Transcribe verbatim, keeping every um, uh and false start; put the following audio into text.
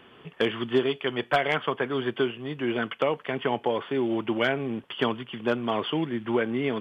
Euh, je vous dirais que mes parents sont allés aux États-Unis deux ans plus tard, puis quand ils ont passé aux douanes, puis qu'ils ont dit qu'ils venaient de Mansour, les douaniers ont